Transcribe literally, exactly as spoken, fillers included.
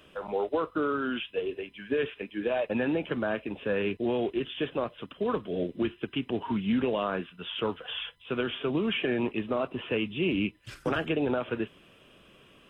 hire more workers, they, they do this, they do that. And then they come back and say, well, it's just not supportable with the people who utilize the service. So their solution is not to say, gee, we're not getting enough of this